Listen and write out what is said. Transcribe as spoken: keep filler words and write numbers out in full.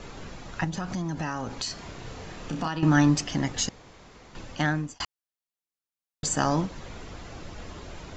I'm talking about the body-mind connection and yourself